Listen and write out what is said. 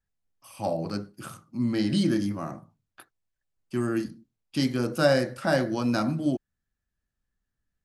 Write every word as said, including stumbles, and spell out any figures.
好的、美丽的地方，就是这个在泰国南部。